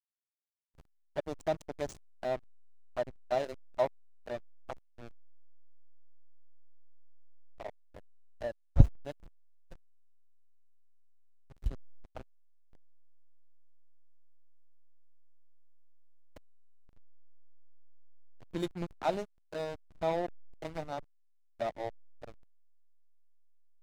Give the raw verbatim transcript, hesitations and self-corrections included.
Ich habe jetzt ganz vergessen, ähm, bei dem Teil auch äh, äh, was nennt natürlich muss alles äh, genau ändern haben darauf.